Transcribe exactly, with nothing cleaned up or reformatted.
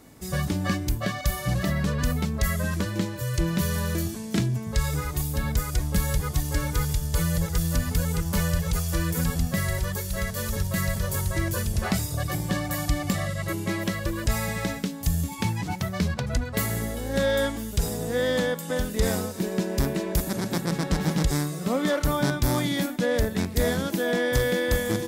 pendiente. El gobierno es muy inteligente,